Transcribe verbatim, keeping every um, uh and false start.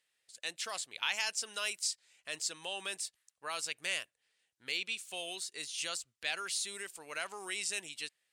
And trust me, I had some nights and some moments where I was like, man, maybe Foles is just better suited for whatever reason. He just